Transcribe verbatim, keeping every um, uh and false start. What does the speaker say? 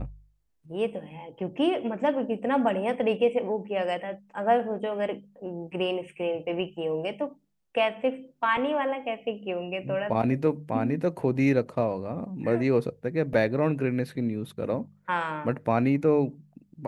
ये तो है, क्योंकि मतलब कितना बढ़िया तरीके से वो किया गया था। अगर सोचो, अगर ग्रीन स्क्रीन पे भी किए होंगे तो कैसे, पानी वाला कैसे किए होंगे थोड़ा। पानी तो पानी तो खुद ही रखा होगा, बस ये हो सकता है कि बैकग्राउंड ग्रीन स्क्रीन यूज करो, हाँ। बट पानी तो